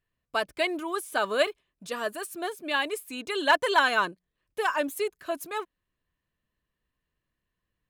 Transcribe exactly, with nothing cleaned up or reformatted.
پتہٕ کنۍ روٗزۍ سوٲرۍ جہازس منٛز میٛانہ سیٹہِ لتہٕ لایان تہٕ امہ سۭتۍ کھٔژ مےٚ۔